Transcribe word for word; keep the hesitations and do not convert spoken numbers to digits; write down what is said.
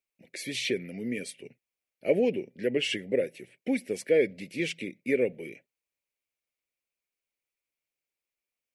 к священному месту. А воду для больших братьев пусть таскают детишки и рабы.